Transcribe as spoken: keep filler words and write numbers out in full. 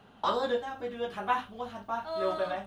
เออเดือนหน้าไปเดือนทันปะมึงว่าทันปะเร็วไปไหม